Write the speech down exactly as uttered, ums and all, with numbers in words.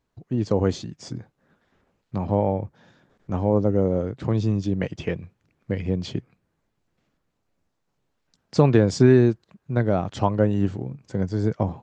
一周会洗一次，然后然后那个婚庆机每天每天清。重点是那个、啊、床跟衣服，整个就是哦，